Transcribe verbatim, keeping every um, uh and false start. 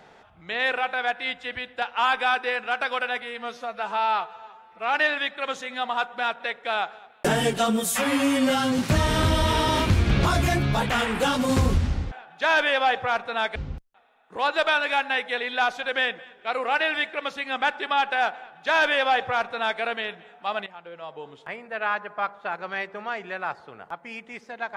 මේ රට වැටිච්ච පිට ආගාදයෙන් රට ගොඩ නැගීම සඳහා රනිල් වික්‍රමසිංහ මහත්මයාත් එක්ක ජයගමු ශ්‍රී ලංකා මගෙන් පටන් ගමු ජය වේවායි ප්‍රාර්ථනා කර රොද බැඳ ගන්නයි කියලා ඉල්ලා සිටමින් කරු රනිල් වික්‍රමසිංහ මැතිතුමාට ජය වේවායි ප්‍රාර්ථනා කරමින් මම නිහඬ වෙනවා බොහොම. මහින්ද රාජපක්ෂ අගමැතිතුමා ඉල්ලලා අස්සුණා. අපි ඊට ඉස්සෙල්ලා